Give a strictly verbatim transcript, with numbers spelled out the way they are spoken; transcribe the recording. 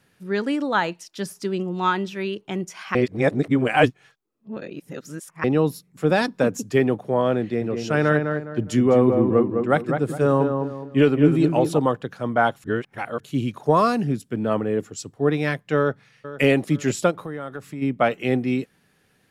really liked just doing laundry and tax. Daniels for that. That's Daniel Kwan and Daniel Scheinert, the duo who wrote and directed the film. You know, the movie also marked a comeback for Ke-Huy Quan, who's been nominated for supporting actor, and features stunt choreography by Andy